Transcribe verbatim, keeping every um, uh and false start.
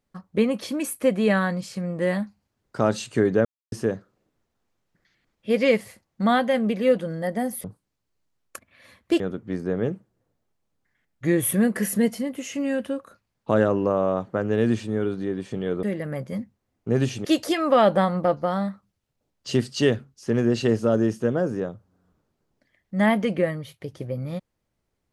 Beni kim istedi yani şimdi? Karşı köyden birisi. Herif, madem biliyordun neden? sor- Peki Diyorduk biz demin. Gülsüm'ün kısmetini düşünüyorduk. Hay Allah. Ben de ne düşünüyoruz diye düşünüyordum. Söylemedin. Ne düşünüyor? Ki kim bu adam baba? Çiftçi. Seni de şehzade istemez ya. Nerede görmüş peki beni?